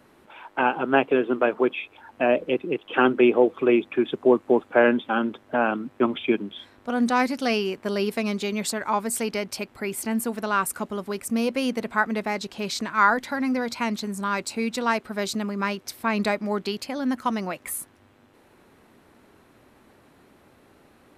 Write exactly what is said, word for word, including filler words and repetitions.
uh, a mechanism by which uh, it, it can be, hopefully, to support both parents and um, young students. But undoubtedly, the Leaving and Junior Cert obviously did take precedence over the last couple of weeks. Maybe the Department of Education are turning their attentions now to July provision, and we might find out more detail in the coming weeks.